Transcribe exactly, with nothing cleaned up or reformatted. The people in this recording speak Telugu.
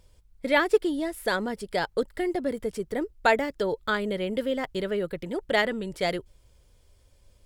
రాజకీయ, సామాజిక ఉత్కంఠభరిత చిత్రం పడాతో ఆయన రెండువేల ఇరవై ఒకటిను ప్రారంభించారు.